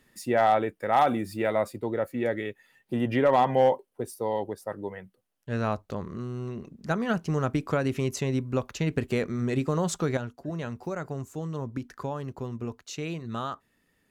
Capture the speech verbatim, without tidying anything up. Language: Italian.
sia letterali, sia la sitografia che, che gli giravamo, questo argomento. Esatto. Mm, dammi un attimo una piccola definizione di blockchain, perché mm, riconosco che alcuni ancora confondono Bitcoin con blockchain, ma